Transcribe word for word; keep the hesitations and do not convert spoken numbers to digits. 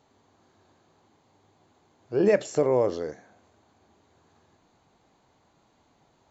лепс рожи